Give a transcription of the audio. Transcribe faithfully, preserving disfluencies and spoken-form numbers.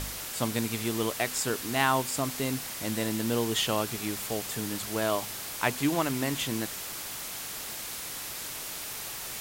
So I'm going to give you a little excerpt now of something, and then in the middle of the show I'll give you a full tune as well. I do want to mention that